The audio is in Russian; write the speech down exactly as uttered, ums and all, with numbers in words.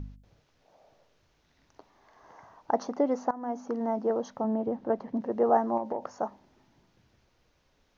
а четыре самая сильная девушка в мире против непробиваемого бокса